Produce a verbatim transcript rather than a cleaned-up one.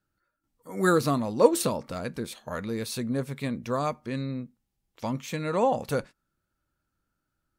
Whereas on a low-salt diet, there's hardly a significant drop in function at all. To